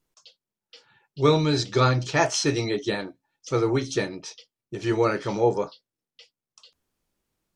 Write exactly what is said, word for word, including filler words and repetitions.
Wilma's gone cat-sitting again for the weekend, if you want to come over.